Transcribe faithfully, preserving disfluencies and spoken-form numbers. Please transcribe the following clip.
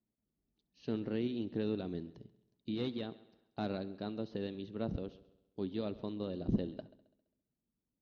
Sonreí incrédulamente, y ella, arrancándose de mis brazos, huyó al fondo de la celda.